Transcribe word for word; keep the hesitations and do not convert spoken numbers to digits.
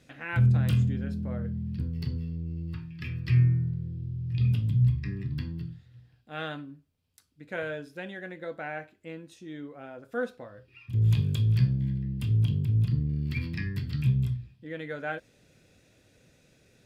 halftime to do this part. Um, because then you're going to go back into uh, the first part. You're going to go that.